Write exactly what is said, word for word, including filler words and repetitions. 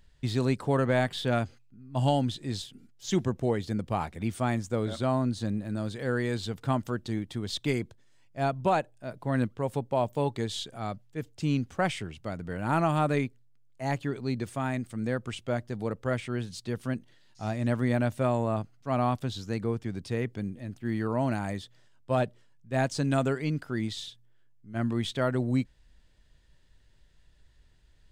These elite quarterbacks, uh, Mahomes is super poised in the pocket. He finds those yep. zones and, and those areas of comfort to to escape. Uh, but uh, according to Pro Football Focus, uh, fifteen pressures by the Bears. I don't know how they accurately define from their perspective what a pressure is. It's different uh, in every N F L uh, front office as they go through the tape and, and through your own eyes. But that's another increase. Remember, we started week